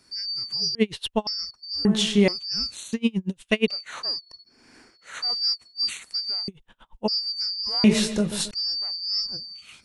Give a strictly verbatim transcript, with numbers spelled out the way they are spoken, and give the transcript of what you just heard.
respond. She had seen the fate of of